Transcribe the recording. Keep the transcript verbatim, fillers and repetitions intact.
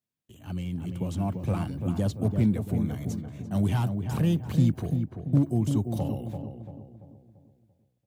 I mean, it was not planned. We just opened the phone lines, and we had three people who also called.